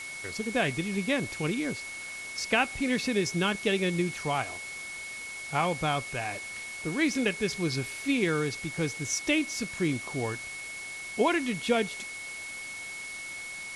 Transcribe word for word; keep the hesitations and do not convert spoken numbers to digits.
Look at that. I did it again. twenty years. Scott Peterson is not getting a new trial. How about that? The reason that this was a fear is because the state Supreme Court ordered a judge to